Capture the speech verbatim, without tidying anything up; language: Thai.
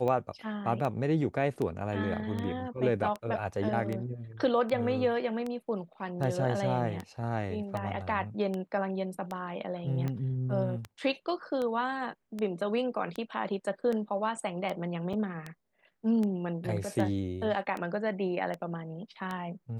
ราะว่าแบบใชบาสแบ่ บไม่ได้อยู่ใกล้สวนอะไรอา เลยอะคุณบิ่ม ก็ไปจเลยแบ็บ เออ อกแบบ เออ อาจจะยากนิดหนึ่ง คือรถเออ ยังไม่เยอะ ยังไม่มีฝุ่นควันใเยอะ อะไรช่ อย่างเงี้ย ๆ ๆ ใช่ วิ่งไดประ้ อมาณนัา้น กาศเย็น กำลังเย็นสบาย อะไรออยื่างเงี้ย เออ ม ๆ ทริกก็คือว่า บิ่มจะวิ่งก่อนที่พระอาทิตย์จะขึ้น เพราะว่าแสงแดดมันยังไม่มา อืม มัน I มันก็จะ เออ see อากาศมันก็จะดี อะไรประมาณนี้ ใช่ อื